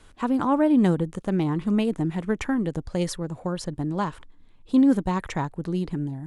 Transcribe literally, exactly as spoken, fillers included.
Having already noted that the man who made them had returned to the place where the horse had been left, he knew the backtrack would lead him there.